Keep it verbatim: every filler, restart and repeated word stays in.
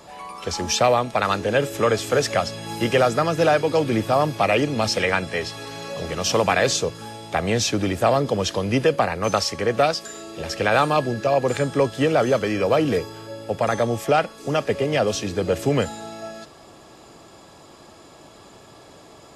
que se usaban para mantener flores frescas y que las damas de la época utilizaban para ir más elegantes. Aunque no solo para eso, también se utilizaban como escondite para notas secretas en las que la dama apuntaba, por ejemplo, quién le había pedido baile, o para camuflar una pequeña dosis de perfume.